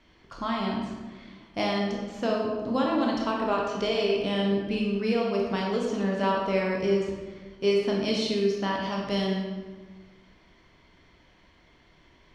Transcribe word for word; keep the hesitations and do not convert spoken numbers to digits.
clients. And so what I want to talk about today, and being real with my listeners out there, is is some issues that have been